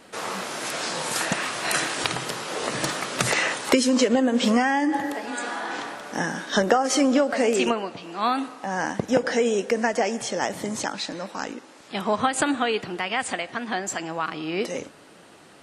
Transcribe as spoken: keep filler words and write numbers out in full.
弟兄姐妹们平安。啊，很高興又可以姊妹們平安。啊，又可以跟大家一起來分享神的話語。又好開心可以同大家一齊嚟分享神嘅話語。對。